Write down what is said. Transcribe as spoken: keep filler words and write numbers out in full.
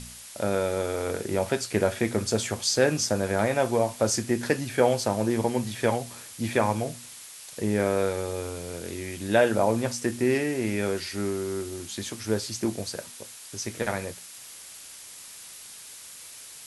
Euh, et en fait, ce qu'elle a fait comme ça sur scène, ça n'avait rien à voir. Enfin, c'était très différent, ça rendait vraiment différent, différemment. Et, euh, et là, elle va revenir cet été et euh, je, c'est sûr que je vais assister au concert, quoi. Ça, c'est clair et net.